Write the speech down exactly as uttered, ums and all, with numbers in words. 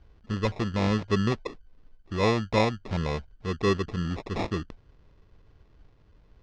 he recognized the nook, the old dog tunnel where Durgaton used to sleep.